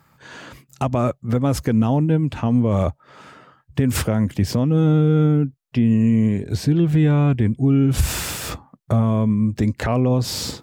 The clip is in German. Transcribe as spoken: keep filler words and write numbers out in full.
Aber wenn man es genau nimmt, haben wir den Frank, die Sonne, die Silvia, den Ulf, ähm, den Carlos,